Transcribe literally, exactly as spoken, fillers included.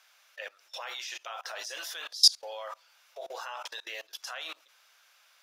um, why you should baptise infants, or what will happen at the end of time.